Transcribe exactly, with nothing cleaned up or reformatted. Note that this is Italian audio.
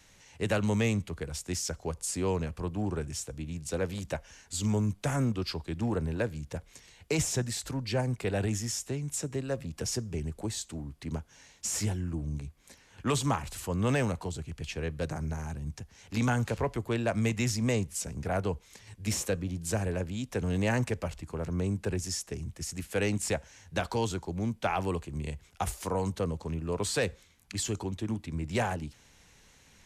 E dal momento che la stessa coazione a produrre destabilizza la vita, smontando ciò che dura nella vita, essa distrugge anche la resistenza della vita, sebbene quest'ultima si allunghi. Lo smartphone non è una cosa che piacerebbe ad Hannah Arendt, gli manca proprio quella medesimezza in grado di stabilizzare la vita, non è neanche particolarmente resistente, si differenzia da cose come un tavolo che mi affrontano con il loro sé, i suoi contenuti mediali